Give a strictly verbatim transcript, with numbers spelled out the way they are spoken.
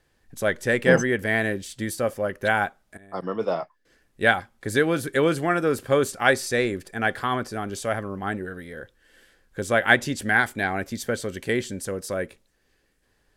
It's like, take every advantage, do stuff like that. And I remember that. Yeah, because it was it was one of those posts I saved and I commented on just so I have a reminder every year. Because like I teach math now and I teach special education, so it's like